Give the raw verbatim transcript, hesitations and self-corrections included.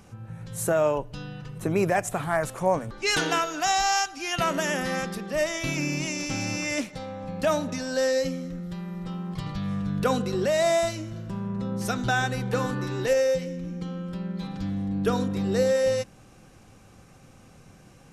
So, to me, that's the highest calling. Get our land, get our land today. Don't delay, don't delay. Somebody don't delay, don't delay.